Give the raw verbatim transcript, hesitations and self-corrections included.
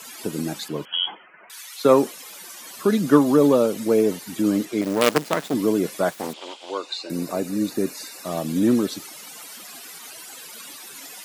to the next location. So, pretty guerrilla way of doing A D R, but it's actually really effective. It works, and I've used it um, numerous